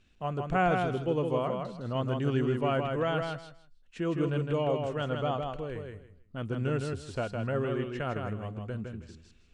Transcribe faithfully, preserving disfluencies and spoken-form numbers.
On the paths of the boulevards, and on the newly revived grass, children and dogs ran about play, and the nurses sat merrily chattering on the benches.